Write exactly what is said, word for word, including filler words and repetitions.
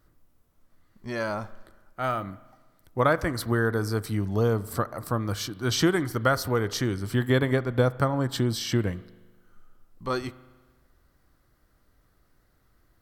Yeah. Um, what I think is weird is if you live fr- from the sh- the shooting's the best way to choose. If you're going to get the death penalty, choose shooting. But you